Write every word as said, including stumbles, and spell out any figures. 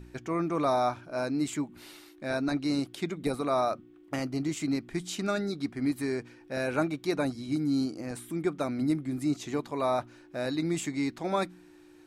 Toronto la nishu nangi kirup gazola dendishine pechinani gi pemizu rangi kedan yini sungyop dan minim gunzin chijo thola lingmishu gi thoma